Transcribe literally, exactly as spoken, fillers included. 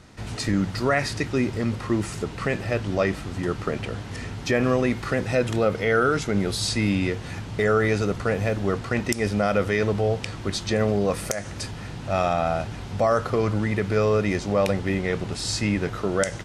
to drastically improve the printhead life of your printer. Generally, printheads will have errors when you'll see areas of the printhead where printing is not available, which generally will affect uh, barcode readability as well as being able to see the correct